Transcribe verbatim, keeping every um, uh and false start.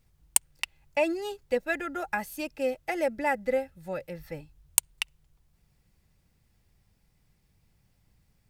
Enyi teƒe ɖoɖo asieke ele blaadre vɔ eve.